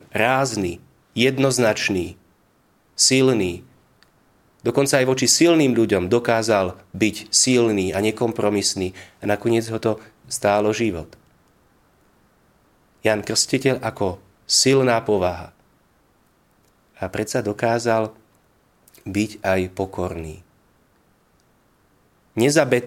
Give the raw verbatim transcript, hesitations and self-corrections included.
rázny, jednoznačný, silný. Dokonca aj voči silným ľuďom dokázal byť silný a nekompromisný a nakoniec ho to stálo život. Ján Krstiteľ ako silná povaha. A predsa dokázal byť aj pokorný. Nezabet,